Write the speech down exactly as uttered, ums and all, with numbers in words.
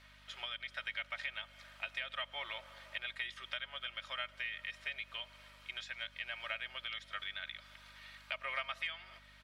modernistas de Cartagena, al Teatro Apolo, en el que disfrutaremos del mejor arte escénico y nos enamoraremos de lo extraordinario. La programación